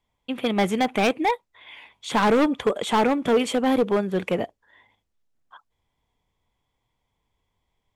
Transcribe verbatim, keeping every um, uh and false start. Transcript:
في المدينة بتاعتنا شعرهم تو... شعرهم طويل شبه ريبونزل كده.